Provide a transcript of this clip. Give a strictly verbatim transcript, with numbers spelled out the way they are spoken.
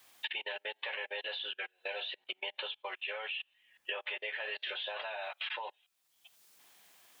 Finalmente revela sus verdaderos sentimientos por George, lo que deja destrozada a Fogg.